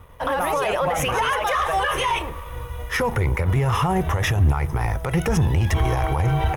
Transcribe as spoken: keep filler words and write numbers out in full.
I'm really honestly... No, just looking! Shopping can be a high-pressure nightmare, but it doesn't need to be that way.